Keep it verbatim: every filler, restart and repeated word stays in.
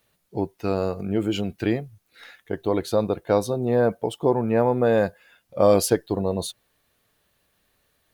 от uh, New Vision три, както Александър каза. Ние по-скоро нямаме uh, секторна насока